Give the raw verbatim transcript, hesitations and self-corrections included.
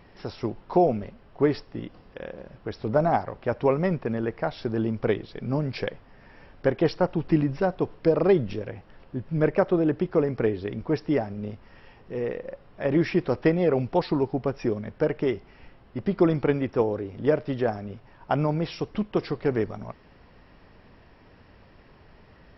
su come questi, eh, questo denaro, che attualmente nelle casse delle imprese non c'è, perché è stato utilizzato per reggere il mercato delle piccole imprese in questi anni, eh, è riuscito a tenere un po' sull'occupazione, perché i piccoli imprenditori, gli artigiani, hanno messo tutto ciò che avevano.